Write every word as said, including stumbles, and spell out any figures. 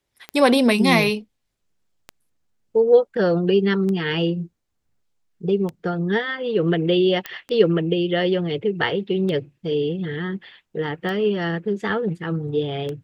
Nhưng mà đi mấy Ừ. ngày? Phú Quốc thường đi năm ngày, đi một tuần á. Ví dụ mình đi ví dụ mình đi rơi vô ngày thứ bảy chủ nhật thì hả, là tới ờ, thứ sáu tuần sau mình về.